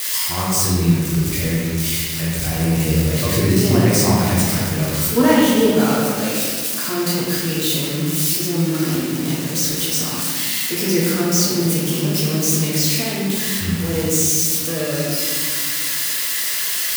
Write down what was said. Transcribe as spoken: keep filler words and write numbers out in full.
constantly preparing, like evaluating, like, okay, this is my next song, I have to type it up. What I hate about like content creation is when your mind never switches off. Because you're constantly thinking, okay, what's the next trend? What is the